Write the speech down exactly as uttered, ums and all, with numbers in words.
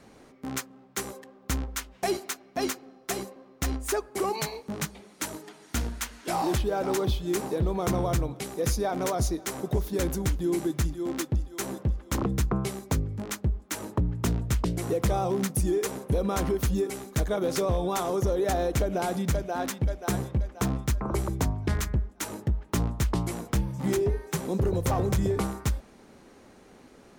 She I know she is, no man no one. Yes, I know I say, who coffee I do the obedi, the obedi, the obedi. The car won't tear, the man with fear. I can't be so one house or yeah, I can't add it, can't add it, can't add it, can't add it. Yeah, one promo found here.